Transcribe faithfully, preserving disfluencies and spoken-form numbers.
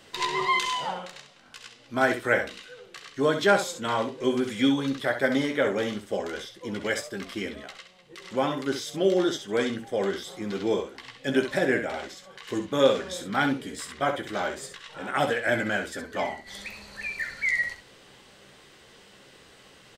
My friend, you are just now overviewing Kakamega rainforest in western Kenya, one of the smallest rainforests in the world, and a paradise for birds, monkeys, butterflies, and other animals and plants.